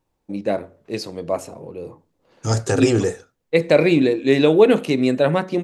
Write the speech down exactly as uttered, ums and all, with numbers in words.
vomitar. Eso me pasa, boludo. No, es Y terrible. es terrible. Le- Lo bueno es que mientras más tiempo